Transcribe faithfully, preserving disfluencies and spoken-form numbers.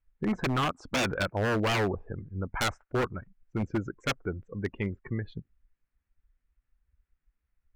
Things had not sped at all well with him in the past fortnight since his acceptance of the King's commission.